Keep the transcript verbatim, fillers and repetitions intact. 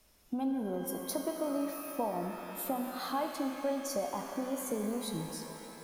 Minerals typically form from high-temperature aqueous solutions.